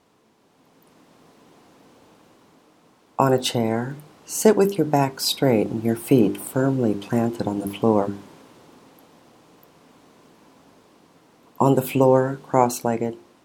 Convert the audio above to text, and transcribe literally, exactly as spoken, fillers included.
On a chair, sit with your back straight and your feet firmly planted on the floor. On the floor, cross-legged,